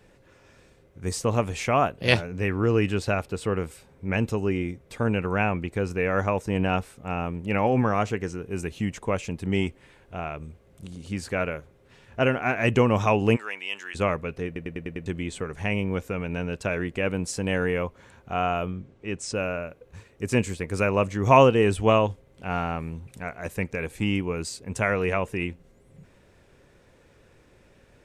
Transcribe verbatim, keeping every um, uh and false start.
they still have a shot. Yeah. Uh, they really just have to sort of mentally turn it around because they are healthy enough. Um, you know, Omer Ashik is a, is a huge question to me. Um, he's got a, I don't, I, I don't know how lingering the injuries are, but they, they, they, they to be sort of hanging with them. And then the Tyreek Evans scenario, um, it's, uh, it's interesting because I love Drew Holiday as well. Um, I, I think that if he was entirely healthy,